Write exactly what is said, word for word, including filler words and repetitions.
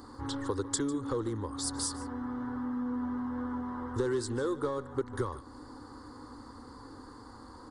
for the two holy mosques. There is no God but God.